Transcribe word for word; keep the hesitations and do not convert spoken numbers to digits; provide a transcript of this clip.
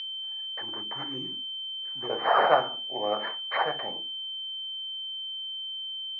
to reveal the sun was setting.